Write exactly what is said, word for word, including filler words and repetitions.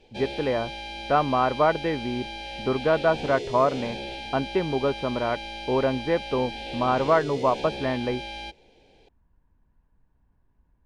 ਜਿੱਤ ਲਿਆ ਤਾਂ ਮਾਰਵਾੜ ਦੇ ਵੀਰ ਦੁਰਗਾਦਾਸ ਰਾਠੌਰ ਨੇ ਅੰਤਿਮ ਮੁਗਲ ਸਮਰਾਟ ਔਰੰਗਜ਼ੇਬ ਤੋਂ ਮਾਰਵਾੜ ਨੂੰ ਵਾਪਸ ਲੈਣ ਲਈ